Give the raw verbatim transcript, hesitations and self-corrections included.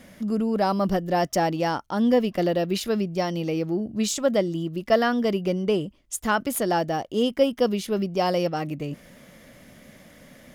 ಜಗದ್ಗುರು ರಾಮಭದ್ರಾಚಾರ್ಯ ಅಂಗವಿಕಲರ ವಿಶ್ವವಿದ್ಯಾನಿಲಯವು ವಿಶ್ವದಲ್ಲಿ ವಿಕಲಾಂಗರಿಗೆಂದೇ ಸ್ಥಾಪಿಸಲಾದ ಏಕೈಕ ವಿಶ್ವವಿದ್ಯಾಲಯವಾಗಿದೆ.